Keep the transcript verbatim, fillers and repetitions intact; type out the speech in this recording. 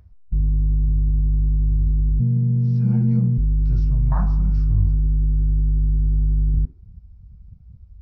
салют ты с ума сошел